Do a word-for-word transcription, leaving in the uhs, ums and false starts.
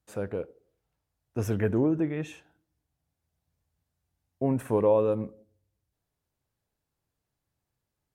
sagen, dass er geduldig ist und vor allem